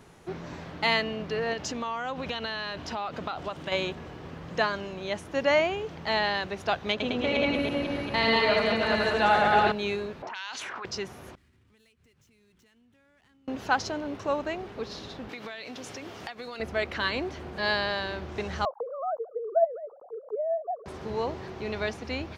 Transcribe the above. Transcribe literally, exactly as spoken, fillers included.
And uh, tomorrow we're gonna talk about what they done yesterday. Uh, they start making it, and we're gonna start a new task, which is related to gender and fashion and clothing, which should be very interesting. Everyone is very kind. Uh, been helping school, university.